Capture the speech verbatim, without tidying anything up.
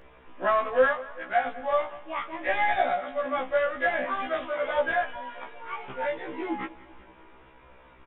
Around the world? In basketball? Yeah. Yeah, that's one of my favorite games. You know something about that? Thank you.